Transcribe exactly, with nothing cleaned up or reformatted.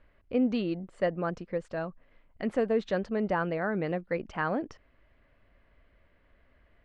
"Indeed," said Monte Cristo. "And so those gentlemen down there are men of great talent?"